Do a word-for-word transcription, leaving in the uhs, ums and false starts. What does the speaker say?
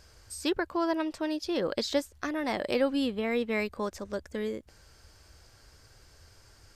super cool that I'm twenty-two. It's just, I don't know, it'll be very, very cool to look through